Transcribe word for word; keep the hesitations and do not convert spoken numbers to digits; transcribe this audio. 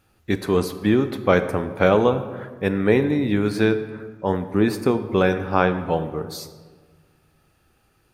It was built by Tampella and mainly used on Bristol Blenheim bombers.